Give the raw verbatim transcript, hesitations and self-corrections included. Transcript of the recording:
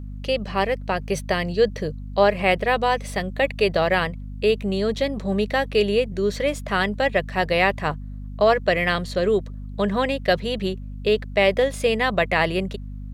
कि भारत पाकिस्तान युद्ध और हैदराबाद संकट के दौरान एक नियोजन भूमिका के लिए दूसरे स्थान पर रखा गया था और परिणामस्वरूप उन्होंने कभी भी एक पैदल सेना बटालियन की